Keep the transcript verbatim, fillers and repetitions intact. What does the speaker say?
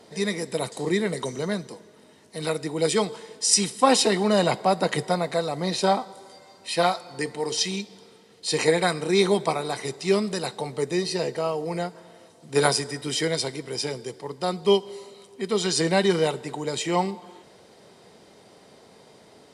tiene que transcurrir en el complemento, en la articulación. Si falla alguna de las patas que están acá en la mesa, ya de por sí se generan riesgos para la gestión de las competencias de cada una de las instituciones aquí presentes. Por tanto, estos escenarios de articulación